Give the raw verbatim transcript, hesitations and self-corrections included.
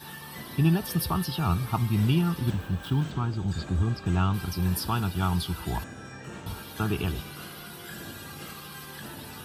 In den letzten zwanzig Jahren haben wir mehr über die Funktionsweise unseres Gehirns gelernt als in den zweihundert Jahren zuvor. Seien wir ehrlich.